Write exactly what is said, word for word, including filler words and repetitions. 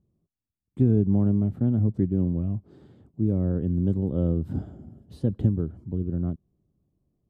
Good morning, my friend. I hope you're doing well. We are in the middle of September, believe it or not.